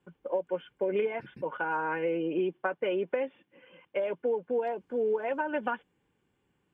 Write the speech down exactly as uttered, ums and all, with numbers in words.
όπως πολύ εύστοχα είπατε, είπες, που, που, που έβαλε βασικά